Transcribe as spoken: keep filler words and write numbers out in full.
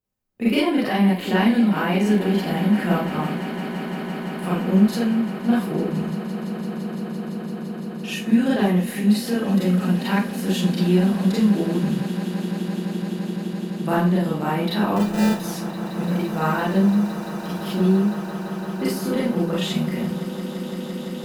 Beginne mit einer kleinen Reise durch deinen Körper, von unten nach oben. Spüre deine Füße und den Kontakt zwischen dir und dem Boden. Wandere weiter aufwärts über die Waden, die Knie bis zu den Oberschenkeln.